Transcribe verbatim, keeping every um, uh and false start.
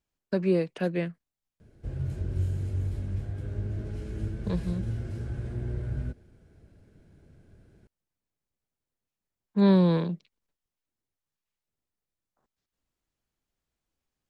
Tabii tabii. Hı hı. Hmm.